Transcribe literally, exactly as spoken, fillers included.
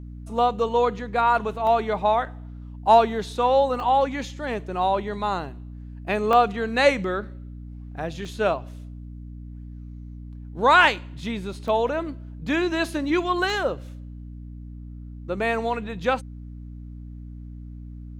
Love the Lord your God with all your heart, all your soul, and all your strength, and all your mind. And love your neighbor as yourself. Right, Jesus told him. Do this and you will live. The man wanted to justify